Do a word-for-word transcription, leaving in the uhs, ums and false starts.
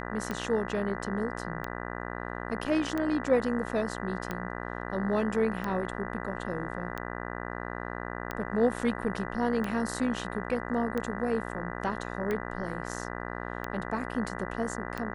Missus Shaw journeyed to Milton, occasionally dreading the first meeting and wondering how it would be got over, but more frequently planning how soon she could get Margaret away from that horrid place and back into the pleasant country